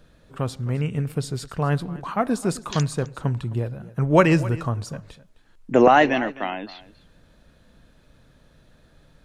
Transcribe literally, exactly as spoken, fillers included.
across many Infosys clients. How does this concept come together? And what is the concept? The Live Enterprise